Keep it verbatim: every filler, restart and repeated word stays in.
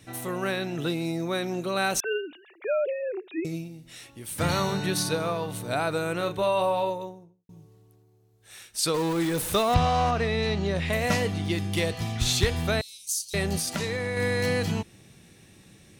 Friendly when glassy, you found yourself having a ball. So you thought in your head you'd get shit-faced instead.